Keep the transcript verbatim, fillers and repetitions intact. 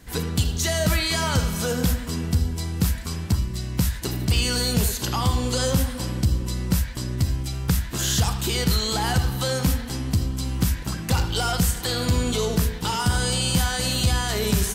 For each every other, the feeling is stronger. Shock hit eleven, got lost in your